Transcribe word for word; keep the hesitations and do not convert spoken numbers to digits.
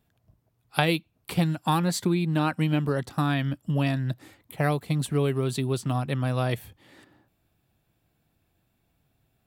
I can honestly not remember a time when Carole King's Really Rosie was not in my life.